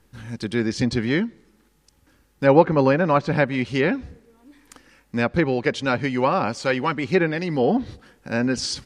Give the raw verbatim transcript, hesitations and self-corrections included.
to do this interview. Now, welcome, Alina. Nice to have you here. Now, people will get to know who you are, so you won't be hidden anymore, and it's